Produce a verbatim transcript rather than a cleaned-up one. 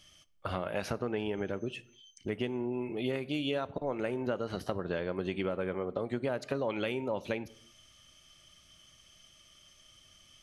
हाँ, ऐसा तो नहीं है मेरा कुछ। लेकिन यह है कि ये आपको ऑनलाइन ज़्यादा सस्ता पड़ जाएगा, मुझे की बात अगर मैं बताऊं, क्योंकि आजकल ऑनलाइन ऑफलाइन